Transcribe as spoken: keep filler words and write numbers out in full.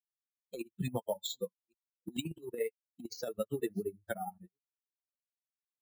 è il primo posto, lì dove il Salvatore vuole entrare.